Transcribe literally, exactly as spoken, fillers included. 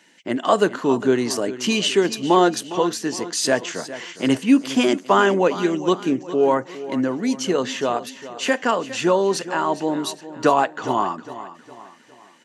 and other cool goodies like t-shirts, mugs, posters, et cetera. And if you can't find what you're looking for in the retail shops, check out joels albums dot com.